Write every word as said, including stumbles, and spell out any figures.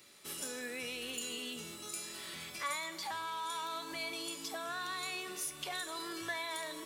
free. And how many times can a man